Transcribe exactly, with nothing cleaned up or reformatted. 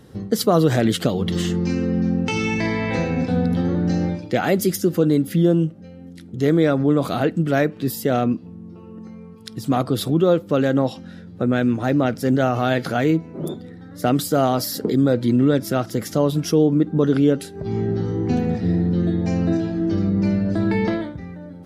Es war so herrlich chaotisch. Der einzigste von den Vieren, der mir ja wohl noch erhalten bleibt, ist ja ist Markus Rudolph, weil er noch bei meinem Heimatsender H R drei samstags immer die null eins acht sechstausend Show mitmoderiert.